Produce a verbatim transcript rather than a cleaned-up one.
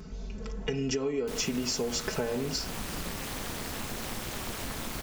Enjoy your chili sauce clams.